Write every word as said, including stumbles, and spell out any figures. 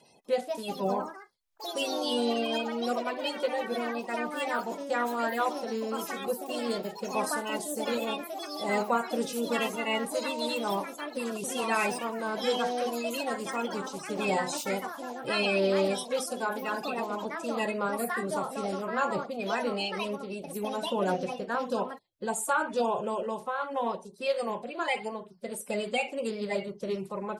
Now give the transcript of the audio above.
per tipo. Quindi normalmente noi per ogni cantina portiamo alle otto le dieci bottiglie perché possono essere eh, quattro cinque referenze di vino, quindi sì dai, con due cartoni di vino di solito ci si riesce, e spesso capita anche che una bottiglia rimanga chiusa a fine giornata e quindi magari ne, ne utilizzi una sola, perché tanto l'assaggio lo, lo fanno, ti chiedono, prima leggono tutte le schede tecniche, gli dai tutte le informazioni